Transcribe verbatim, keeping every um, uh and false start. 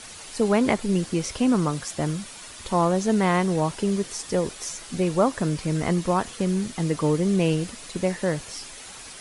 So when Epimetheus came amongst them, tall as a man walking with stilts, they welcomed him and brought him and the golden maid to their hearths.